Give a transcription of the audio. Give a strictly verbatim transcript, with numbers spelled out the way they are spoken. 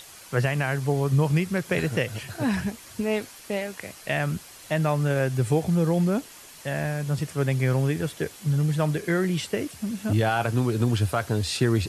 We zijn daar bijvoorbeeld nog niet met P D T. nee, nee oké. Okay. Um, en dan uh, de volgende ronde. Uh, dan zitten we denk ik in ronde drie. Dat, is de, dat noemen ze dan de early stage? Ja, dat noemen, dat noemen ze vaak een Series